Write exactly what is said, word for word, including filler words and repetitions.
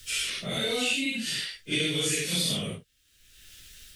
Ah, eu acho que eu vou dizer que funciona.